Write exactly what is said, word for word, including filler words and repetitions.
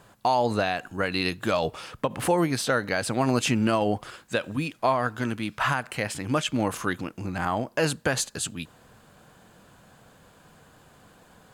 all that ready to go. But before we get started, guys, I want to let you know that we are going to be podcasting much more frequently now, as best as we